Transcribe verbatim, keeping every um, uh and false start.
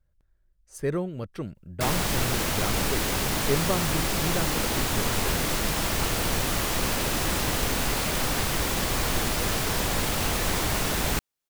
செரோங் மற்றும் டாங்பென்லின் கிராமங்கள் தெம்பாங்கின் கீழாப்புறத்தில் இருந்தன.